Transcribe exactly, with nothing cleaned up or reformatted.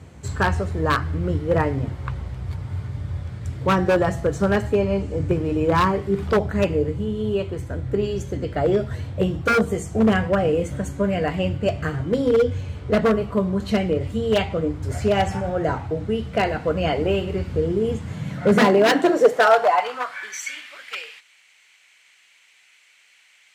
casos la migraña. Cuando las personas tienen debilidad y poca energía, que están tristes, decaídos, entonces un agua de estas pone a la gente a mil, la pone con mucha energía, con entusiasmo, la ubica, la pone alegre, feliz, o sea, levanta los estados de ánimo. Y sí,